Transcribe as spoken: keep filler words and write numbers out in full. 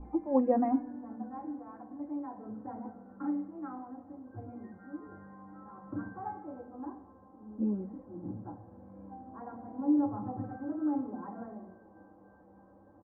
Puglia, né? Isso.